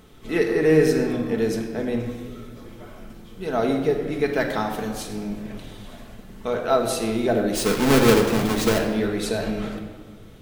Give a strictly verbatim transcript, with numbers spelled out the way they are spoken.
It, it is and it isn't. I mean, you know, you get you get that confidence, and but obviously you got to reset. You know the other team reset, and you're resetting.